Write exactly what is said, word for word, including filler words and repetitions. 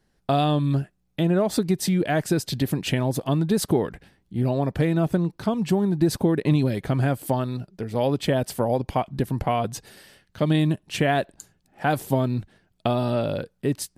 Um, and it also gets you access to different channels on the Discord. You don't want to pay nothing? Come join the Discord anyway. Come have fun. There's all the chats for all the po- different pods. Come in, chat, have fun. Uh, it's